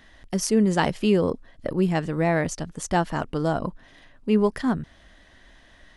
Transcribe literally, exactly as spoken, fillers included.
As soon as I feel that we have the rarest of the stuff out below, we will come.